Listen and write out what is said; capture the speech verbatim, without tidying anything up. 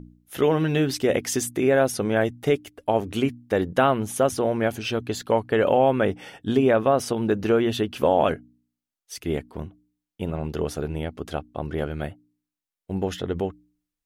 Från och med nu ska jag existera som jag är täckt av glitter, dansa som jag försöker skaka det av mig, leva som det dröjer sig kvar, skrek hon innan hon dråsade ner på trappan bredvid mig. Hon borstade bort